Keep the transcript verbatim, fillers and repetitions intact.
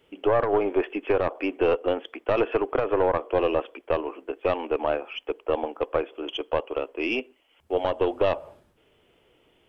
Doar o investiție rapidă în spitale. Se lucrează la ora actuală la Spitalul Județean, unde mai așteptăm încă paisprezece paturi A T I. Vom adăuga